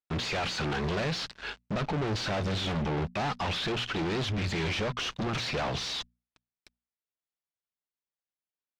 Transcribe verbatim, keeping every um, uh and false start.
llicenciar-se en anglès, va començar a desenvolupar els seus primers videojocs comercials.